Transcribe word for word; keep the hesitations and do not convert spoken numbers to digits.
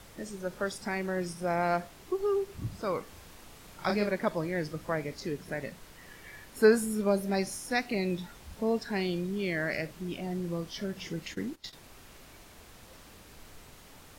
This is a first timer's, uh, woohoo. So I'll give it a couple of years before I get too excited. So this was my second full-time year at the annual church retreat.